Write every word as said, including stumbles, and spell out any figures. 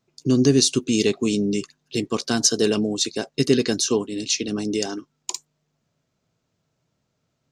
Non deve stupire, quindi, l'importanza della musica e delle canzoni nel cinema indiano.